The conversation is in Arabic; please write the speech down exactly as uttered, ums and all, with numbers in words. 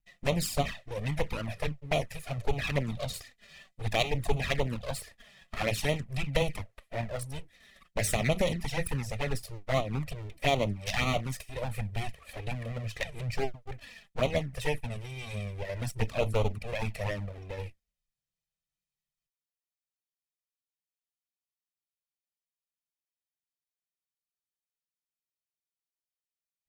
ده مش صح، لان انت بتبقى محتاج بقى تفهم كل حاجه من الاصل وتتعلم كل حاجه من الاصل علشان دي بدايتك، فاهم قصدي؟ بس عامة انت شايف ان الذكاء الاصطناعي ممكن فعلا يقعد ناس كتير قوي في البيت ويخليهم ان هم مش لاقيين شغل، ولا انت شايف ان دي يعني ناس بتأفور وبتقول اي كلام ولا ايه؟